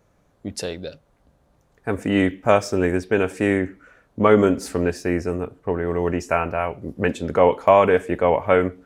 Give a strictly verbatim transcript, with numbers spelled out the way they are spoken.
we take that. And for you personally, there's been a few moments from this season that probably will already stand out. You mentioned the goal at Cardiff, your goal at home